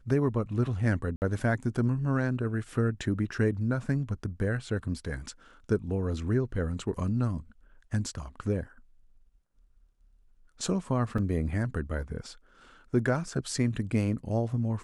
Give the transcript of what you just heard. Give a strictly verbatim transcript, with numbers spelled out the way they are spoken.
They were but little hampered by the fact that the memoranda referred to betrayed nothing but the bare circumstance that Laura's real parents were unknown, and stopped there. So far from being hampered by this, the gossips seemed to gain all the more